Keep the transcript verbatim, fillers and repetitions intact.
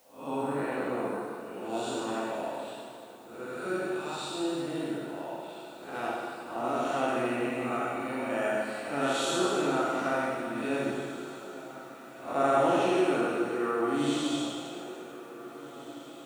over and over. It wasn't my fault. But it couldn't possibly have been your fault. Now, I'm not trying to make anybody feel bad, and I'm certainly not trying to condemn you. But I want you to know that there are reasons